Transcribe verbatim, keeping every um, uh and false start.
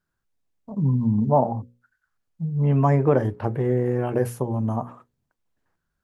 うん、まあ、にまいぐらい食べられそうな